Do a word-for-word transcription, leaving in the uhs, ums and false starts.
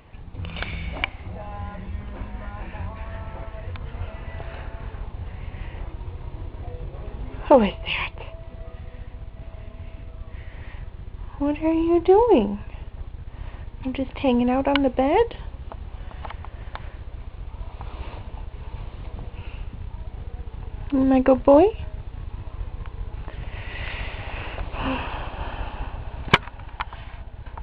Who is that? What are you doing? I'm just hanging out on the bed? Am I a good boy?